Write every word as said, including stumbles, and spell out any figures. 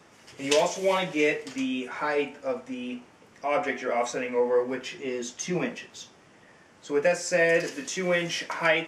And you also want to get the height of the object you're offsetting over, which is two inches. So with that said, the two inch height